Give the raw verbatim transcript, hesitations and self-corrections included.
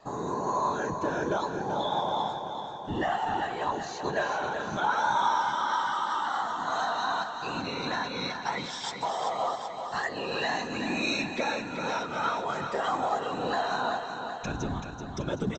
قاتل الله لا يصلى إلا الأشقى الذي كذب وتولى.